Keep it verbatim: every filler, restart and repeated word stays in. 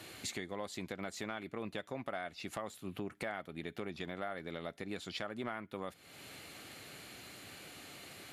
Rischio i colossi internazionali pronti a comprarci. Fausto Turcato, direttore generale della Latteria Sociale di Mantova.